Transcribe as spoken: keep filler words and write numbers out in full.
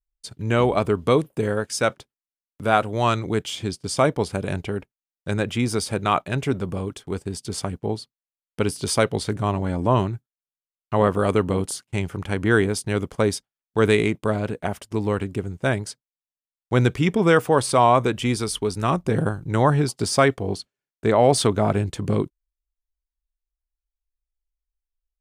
no other boat there except that one which his disciples had entered, and that Jesus had not entered the boat with his disciples, but his disciples had gone away alone. However, other boats came from Tiberias, near the place where they ate bread after the Lord had given thanks. When the people therefore saw that Jesus was not there, nor his disciples, they also got into boats